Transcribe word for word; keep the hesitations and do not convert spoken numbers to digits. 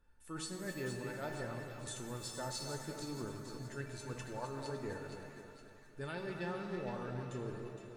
First thing I did when I got down was to run as fast as I could to the river and drink as much water as I dared. Then I lay down in the water and enjoyed it.